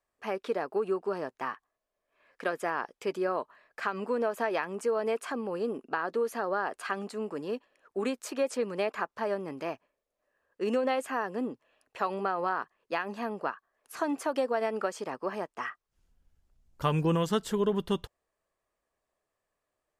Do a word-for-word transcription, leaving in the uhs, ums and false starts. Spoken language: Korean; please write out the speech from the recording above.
밝히라고 요구하였다. 그러자 드디어 감군어사 양지원의 참모인 마도사와 장중군이 우리 측의 질문에 답하였는데 의논할 사항은 병마와 양향과 선척에 관한 것이라고 하였다. 감군어사 측으로부터